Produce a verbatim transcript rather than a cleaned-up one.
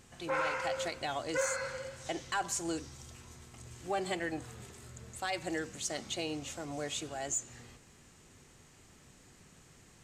My catch right now is an absolute one hundred, five hundred percent change from where she was.